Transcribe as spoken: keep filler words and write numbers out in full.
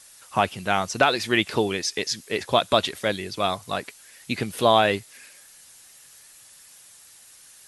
hiking down. So that looks really cool. It's it's it's quite budget friendly as well. Like you can fly